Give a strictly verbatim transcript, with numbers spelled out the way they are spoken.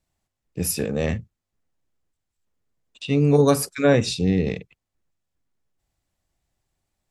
ですよね。信号が少ないし、